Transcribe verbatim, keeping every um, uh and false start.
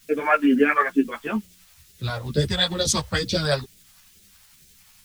tomar lidiando la situación. Claro. ¿Usted tiene alguna sospecha de algo